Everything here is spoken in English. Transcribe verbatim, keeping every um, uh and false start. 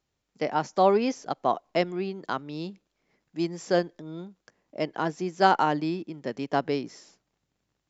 there are stories about Amrin Amin, Vincent Ng and Aziza Ali in the database